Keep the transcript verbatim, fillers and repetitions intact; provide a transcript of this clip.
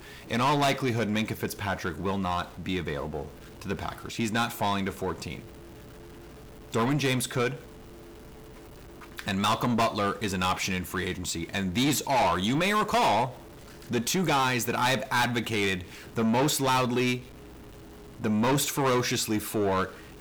In all likelihood, Minkah Fitzpatrick will not be available to the Packers. He's not falling to fourteen. Derwin James could, and Malcolm Butler is an option in free agency. And these are, you may recall, the two guys that I have advocated the most loudly, the most ferociously for